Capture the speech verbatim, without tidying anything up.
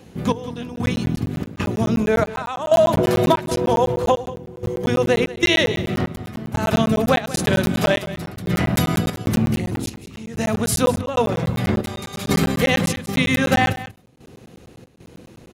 golden wheat. I wonder how much more coal will they dig out on the western plain? Can't you hear that whistle blowing? Can't you feel that